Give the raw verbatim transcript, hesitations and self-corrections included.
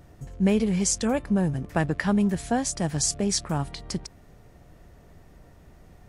made it a historic moment by becoming the first ever spacecraft to